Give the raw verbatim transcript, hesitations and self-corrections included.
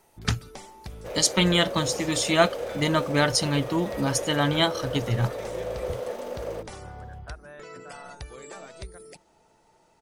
Espainiar konstituzioak denok behartzen gaitu gaztelania jakitera.